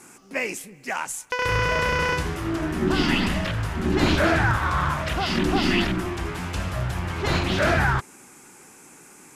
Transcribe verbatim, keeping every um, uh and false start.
Space dust!